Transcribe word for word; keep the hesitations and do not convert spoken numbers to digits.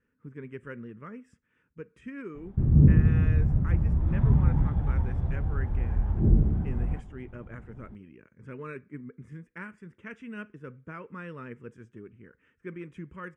who's going to give friendly advice, but two, as I just never want to talk about this ever again in the history of Afterthought Media. And so I want to, since, since catching up is about my life, let's just do it here. It's going to be in two parts.